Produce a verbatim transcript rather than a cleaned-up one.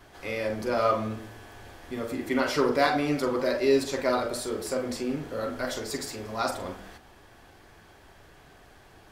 And um, you know, if, you, if you're not sure what that means or what that is, check out episode seventeen, or actually sixteen, the last one.